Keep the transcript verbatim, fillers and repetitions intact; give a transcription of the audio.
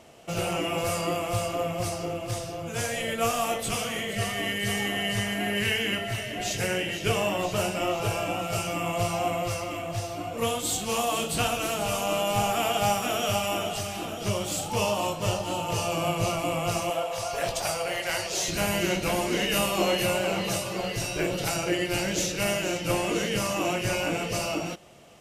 لیلا تویی شیدا منم رسواتر از رسوا منم بهترین عشق دنیای من بهترین عشق دنیای من